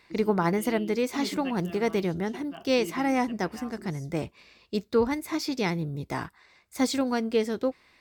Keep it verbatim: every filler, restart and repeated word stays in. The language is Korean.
그리고 많은 사람들이 사실혼 관계가 되려면 함께 살아야 한다고 생각하는데 이 또한 사실이 아닙니다. 사실혼 관계에서도